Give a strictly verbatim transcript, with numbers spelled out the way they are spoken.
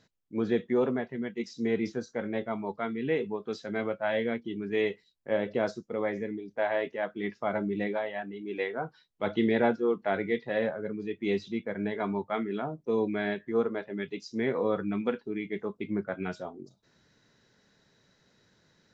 मुझे pure mathematics में research करने का मौका मिले, वो तो समय बताएगा कि मुझे क्या सुपरवाइजर मिलता है, क्या प्लेटफॉर्म मिलेगा या नहीं मिलेगा। बाकी मेरा जो टारगेट है, अगर मुझे पीएचडी करने का मौका मिला तो मैं प्योर मैथमेटिक्स में और नंबर थ्योरी के टॉपिक में करना चाहूँगा।